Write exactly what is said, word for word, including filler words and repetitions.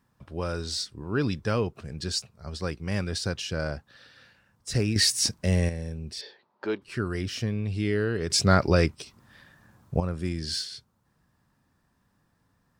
was really dope. And just, I was like, man, there's such uh, taste and good curation here. It's not like one of these